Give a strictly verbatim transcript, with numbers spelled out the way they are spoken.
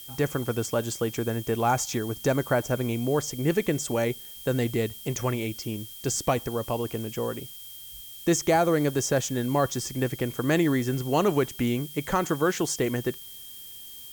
different for this legislature than it did last year, with Democrats having a more significant sway than they did in twenty eighteen, despite the Republican majority. This gathering of the session in March is significant for many reasons, one of which being a controversial statement that